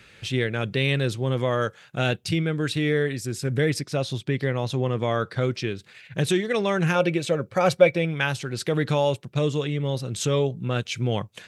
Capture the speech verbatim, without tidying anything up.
year. Now, Dan is one of our uh, team members here. He's a very successful speaker and also one of our coaches. And so you're going to learn how to get started prospecting, master discovery calls, proposal emails, and so much more.